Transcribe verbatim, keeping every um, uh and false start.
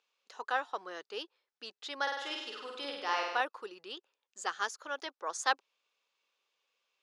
থকাৰ সময়তেই পিতৃ-মাতৃয়ে শিশুটিৰ ডায়েপাৰ খুলি দি জাহাজখনতে প্ৰস্ৰাৱ